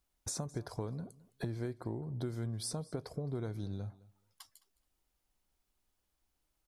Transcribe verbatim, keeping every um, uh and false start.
Saint Petrone, évêque au devenu saint patron de la ville.